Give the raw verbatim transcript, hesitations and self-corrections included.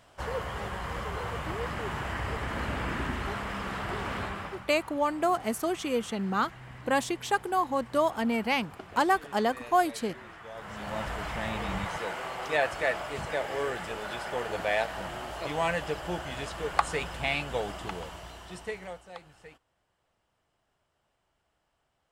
Taekwondo એસોસિએશનમાં પ્રશિક્ષકનો હોદ્દો અને rank અલગ અલગ હોય છે. Yeah, it's got it's got words. It'll just go to the bathroom. If you want it to poop, you just go say Kango to it. Just take it outside and say